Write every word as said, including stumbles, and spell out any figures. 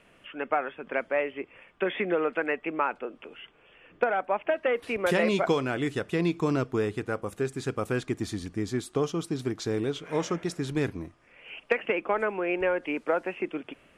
πάνω στο τραπέζι το σύνολο των αιτημάτων τους. Τώρα, από αυτά τα αιτήματα... Ποια είναι η εικόνα, αλήθεια, ποια είναι η εικόνα που έχετε από αυτές τις επαφές και τις συζητήσεις τόσο στις Βρυξέλλες όσο και στη Σμύρνη? Κοιτάξτε, η εικόνα μου είναι ότι η πρόταση τουρκικής